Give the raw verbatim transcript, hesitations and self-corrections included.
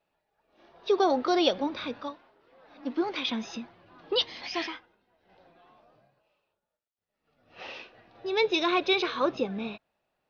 就怪我哥的眼光太高，你不用太伤心。你莎莎，你们几个还真是好姐妹。